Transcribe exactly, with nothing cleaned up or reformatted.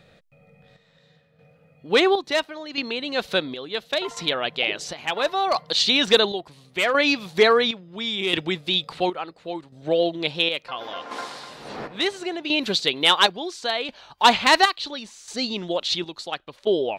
We will definitely be meeting a familiar face here, I guess. However, she is going to look very, very weird with the quote-unquote wrong hair color. This is going to be interesting. Now, I will say, I have actually seen what she looks like before.